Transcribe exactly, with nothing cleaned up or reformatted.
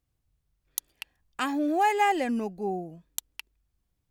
Ahuhɔ̃e la le nogo.